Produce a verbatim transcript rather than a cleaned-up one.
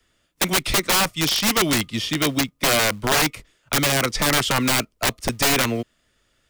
I think we kick off Yeshiva Week. Yeshiva Week uh, break. I'm in out of town, so I'm not up to date on